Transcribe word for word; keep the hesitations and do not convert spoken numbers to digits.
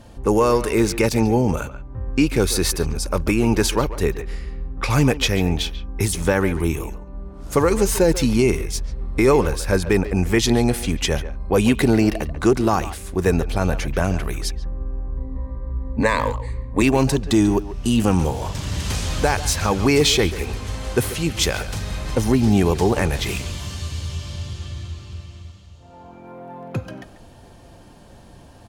The world is getting warmer. Ecosystems are being disrupted. Climate change is very real. For over thirty years, Aeolus has been envisioning a future where you can lead a good life within the planetary boundaries. Now, we want to do even more. That's how we're shaping the future of renewable energy.